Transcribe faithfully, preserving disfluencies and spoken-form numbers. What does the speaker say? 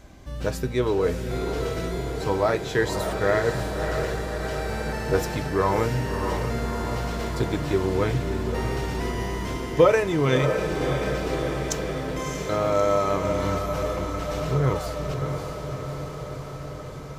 That's the giveaway. So like, share, subscribe. Let's keep growing. It's a good giveaway. But anyway, um, what else?